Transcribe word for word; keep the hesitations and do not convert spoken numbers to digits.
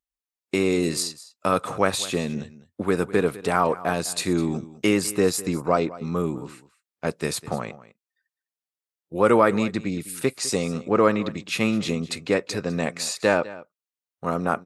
is a question with a bit of doubt as to, is this the right move at this point? What do I need to be fixing? What do I need to be changing to get to the next step where I'm not